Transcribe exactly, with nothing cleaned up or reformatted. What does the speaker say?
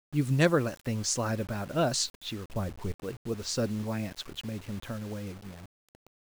"You've never let things slide about us," she replied quickly, with a sudden glance which made him turn away again.